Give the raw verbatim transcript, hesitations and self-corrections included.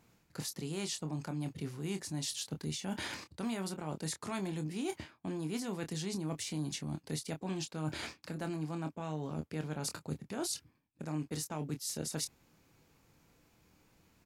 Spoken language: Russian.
встретить, чтобы он ко мне привык, значит, что-то еще. Потом я его забрала. То есть, кроме любви, он не видел в этой жизни вообще ничего. То есть, я помню, что когда на него напал первый раз какой-то пес, когда он перестал быть совсем